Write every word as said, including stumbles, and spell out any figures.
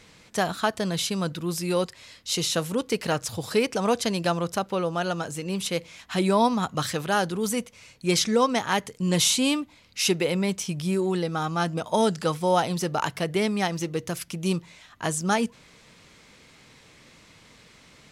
אחת הנשים הדרוזיות ששברו תקרת זכוכית, למרות שאני גם רוצה פה לומר למאזינים שהיום בחברה הדרוזית יש לא מעט נשים שבאמת הגיעו למעמד מאוד גבוה, אם זה באקדמיה, אם זה בתפקידים. אז מה